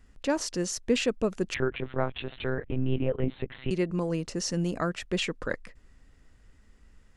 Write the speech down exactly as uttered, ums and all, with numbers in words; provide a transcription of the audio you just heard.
Justus, Bishop of the Church of Rochester, immediately succeeded Mellitus in the archbishopric.